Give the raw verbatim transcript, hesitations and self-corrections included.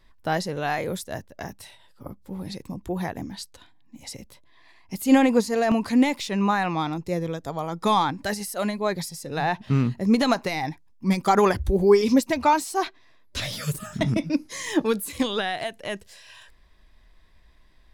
Tai sillä just, että et, kun puhuin siitä mun puhelimesta, niin sit, että siinä on niinku sellainen mun connection maailmaan on tietyllä tavalla gone. Tai siis on niinku oikeasti sellainen, mm. että mitä mä teen? Menen kadulle puhuu ihmisten kanssa tai jotain. Mm. Mutta silleen, että... Et,